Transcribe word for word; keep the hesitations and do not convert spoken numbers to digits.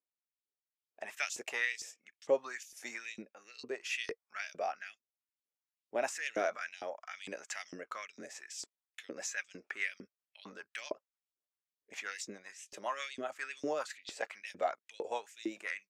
And if that's the case, you're probably feeling a little bit shit right about now. When I say right about now, I mean at the time I'm recording this, it's currently seven p m on the dot. If you're listening to this tomorrow, you might feel even worse because it's your second day back, but hopefully you're getting